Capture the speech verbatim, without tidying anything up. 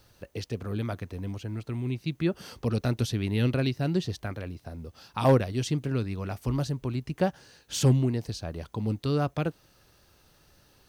este problema que tenemos en nuestro municipio, por lo tanto se vinieron realizando y se están realizando. Ahora, yo siempre lo digo, las formas en política son muy necesarias, como en toda parte.